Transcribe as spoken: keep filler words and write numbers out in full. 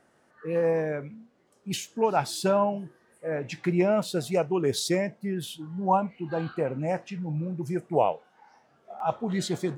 é, exploração é, de crianças e adolescentes no âmbito da internet e no mundo virtual. A Polícia Federal